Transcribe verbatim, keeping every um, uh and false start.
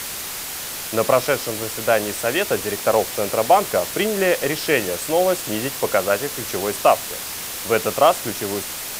На прошедшем заседании Совета директоров Центробанка приняли решение снова снизить показатель ключевой ставки. В этот раз ключевую